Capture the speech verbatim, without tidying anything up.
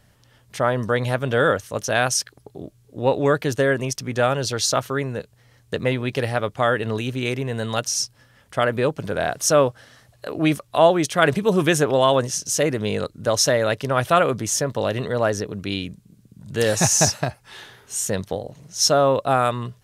try and bring heaven to earth. Let's ask, what work is there that needs to be done? Is there suffering that, that maybe we could have a part in alleviating? And then let's try to be open to that. So we've always tried, and people who visit will always say to me, they'll say, like, you know, I thought it would be simple. I didn't realize it would be this simple. So, um,